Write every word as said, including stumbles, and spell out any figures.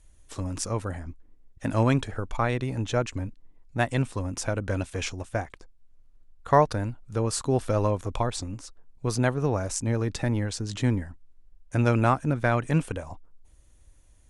influence over him, and owing to her piety and judgment, that influence had a beneficial effect. Carlton, though a schoolfellow of the parson's, was nevertheless nearly ten years his junior, and though not an avowed infidel,